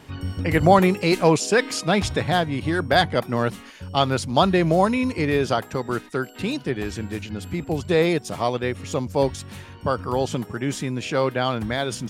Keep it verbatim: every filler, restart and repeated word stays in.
Hey, good morning, eight oh six. Nice to have you here back up north on this Monday morning. It is October thirteenth. It is Indigenous Peoples Day. It's a holiday for some folks. Parker Olson producing the show down in Madison,